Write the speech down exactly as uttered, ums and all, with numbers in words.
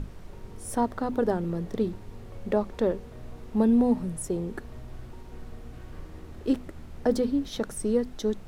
ਸਾਬਕਾ ਪ੍ਰਧਾਨ ਮੰਤਰੀ ਡਾਕਟਰ ਮਨਮੋਹਨ ਸਿੰਘ ਇੱਕ ਅਜਿਹੀ ਸ਼ਖਸੀਅਤ ਜੋ